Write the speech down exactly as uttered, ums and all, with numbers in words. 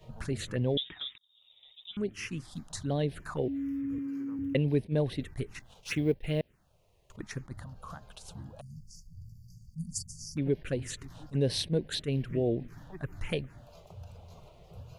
placed an oil in which she heaped live coal, and with melted pitch she repaired which had become cracked through ends. She replaced in the smoke-stained wall a peg